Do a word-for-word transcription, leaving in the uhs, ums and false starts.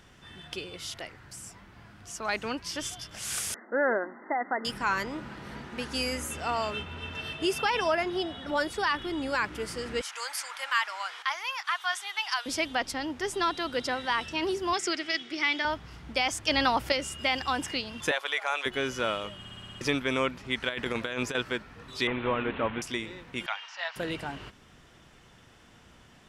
gayish types. So I don't just uh, Saif Ali Khan because um, he's quite old and he wants to act with new actresses which don't suit him at all. I think I personally think Abhishek Bachchan does not do a good job of acting and he's more suitable behind a desk in an office than on screen. Saif Ali Khan because uh, Agent Vinod, he tried to compare himself with James Bond, which obviously he can't. Saif Ali Khan.